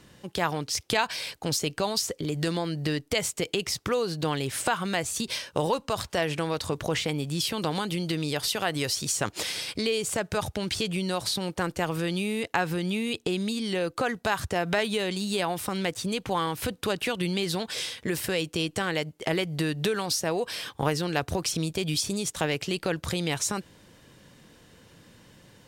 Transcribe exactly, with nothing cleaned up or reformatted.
quarante cas. Conséquence, les demandes de tests explosent dans les pharmacies. Reportage dans votre prochaine édition dans moins d'une demi-heure sur Radio six. Les sapeurs-pompiers du Nord sont intervenus avenue Émile Colpart à Bailleul hier en fin de matinée pour un feu de toiture d'une maison. Le feu a été éteint à l'aide de deux lances à eau en raison de la proximité du sinistre avec l'école primaire Saint